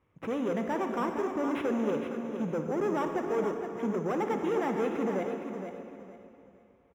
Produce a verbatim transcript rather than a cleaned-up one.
சரி, எனக்காக காத்திருப்பேன்னு சொல்லியே இந்த ஒரு வார்த்தை போதும், இந்த உலகத்தையும் நான் ஜெயிச்சிடுவேன்.